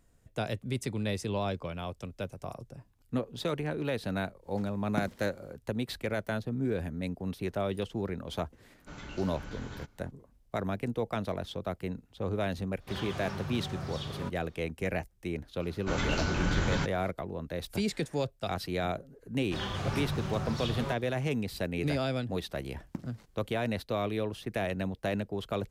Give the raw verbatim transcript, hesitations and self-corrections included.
Että, että vitsi kun ne ei silloin aikoina ottanut tätä talteen. No se on ihan yleisenä ongelmana, että, että miksi kerätään se myöhemmin, kun siitä on jo suurin osa unohtunut. Että varmaankin tuo kansalaissotakin, se on hyvä esimerkki siitä, että viisikymmentä vuotta sen jälkeen kerättiin. Se oli silloin vielä hyvin sykeitä ja arkaluonteista viisikymmentä vuotta asiaa. Niin, viisikymmentä vuotta, mutta oli sentään vielä hengissä niitä niin, muistajia. Mm. Toki aineistoa oli ollut sitä ennen, mutta ennen kuin uskallettiin